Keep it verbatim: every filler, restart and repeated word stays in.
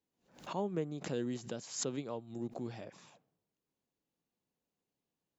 how many calories does a serving of Muruku have?